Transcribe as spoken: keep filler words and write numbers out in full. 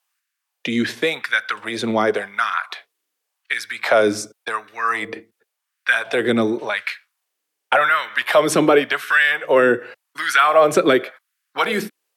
Do you think that the reason why they're not is because they're worried that they're going to, like, I don't know, become somebody different or lose out on something? Like, what do you think